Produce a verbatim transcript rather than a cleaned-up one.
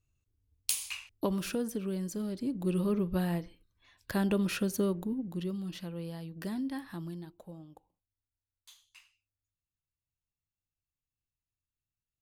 Omushozi Rwenzori guriho Rubare kandi omushozi ogu guri omu nsharo ya Uganda hamwe na Congo.